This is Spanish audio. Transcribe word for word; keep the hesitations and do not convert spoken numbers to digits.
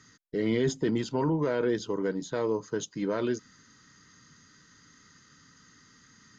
En este mismo lugar es organizado festivales